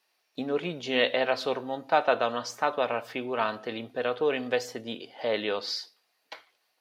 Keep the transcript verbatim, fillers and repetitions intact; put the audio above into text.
In origine era sormontata da una statua raffigurante l'imperatore in veste di Helios.